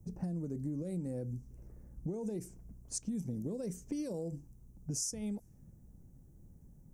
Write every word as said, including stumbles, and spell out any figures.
pen with a Goulet nib, will they, excuse me, will they feel the same